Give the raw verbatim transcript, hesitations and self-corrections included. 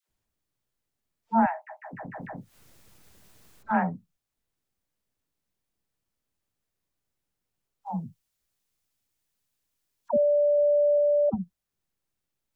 はい。はい。うん。うん。